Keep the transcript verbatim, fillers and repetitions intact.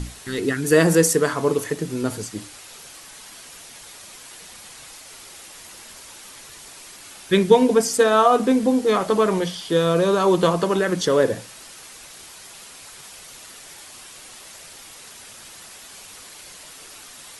يعني زيها زي السباحه برضو في حته النفس دي. بينج بونج، بس اه البينج بونج يعتبر مش رياضه، او تعتبر لعبه شوارع.